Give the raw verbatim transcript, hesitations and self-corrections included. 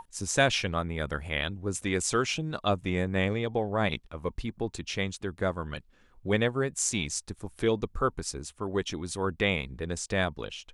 Secession, on the other hand, was the assertion of the inalienable right of a people to change their government whenever it ceased to fulfill the purposes for which it was ordained and established.